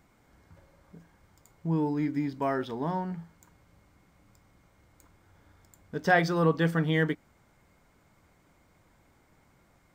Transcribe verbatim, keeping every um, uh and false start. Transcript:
We'll leave these bars alone. The tag's a little different here because